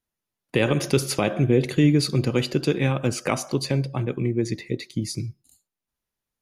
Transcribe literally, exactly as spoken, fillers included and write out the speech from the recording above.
Während des Zweiten Weltkrieges unterrichtete er als Gastdozent an der Universität Gießen.